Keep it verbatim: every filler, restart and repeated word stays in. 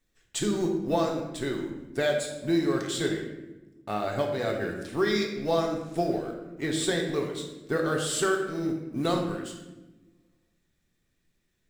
two one two, that's New York City. Uh, help me out here. three one four is Saint Louis. There are certain numbers.